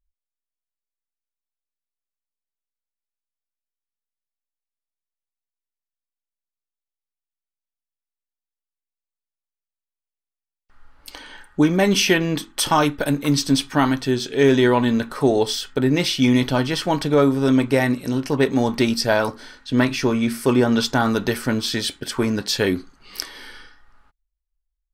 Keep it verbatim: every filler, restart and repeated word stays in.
We mentioned type and instance parameters earlier on in the course, but in this unit I just want to go over them again in a little bit more detail to make sure you fully understand the differences between the two.